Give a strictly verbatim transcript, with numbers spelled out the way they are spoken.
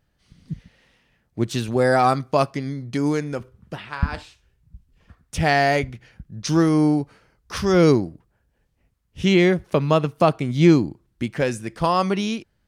Which is where I'm fucking doing the hashtag Drew Crew. Here for motherfucking you. Because the comedy